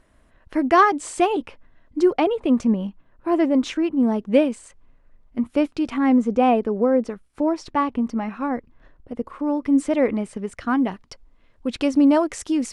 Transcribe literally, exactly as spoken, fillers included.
For God's sake, do anything to me rather than treat me like this. And fifty times a day the words are forced back into my heart by the cruel considerateness of his conduct, which gives me no excuse